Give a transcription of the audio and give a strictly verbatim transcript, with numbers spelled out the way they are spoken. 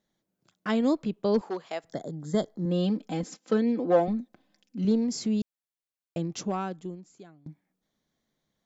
I know people who have the exact name as Fann Wong Lim Swee and Chua Joon Siang